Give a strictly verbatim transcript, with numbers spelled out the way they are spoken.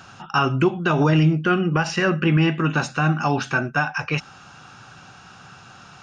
El duc de Wellington va ser el primer protestant a ostentar aquesta.